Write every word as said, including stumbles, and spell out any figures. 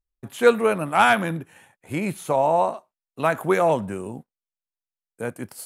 children and I'm in, he saw, like we all do, that it's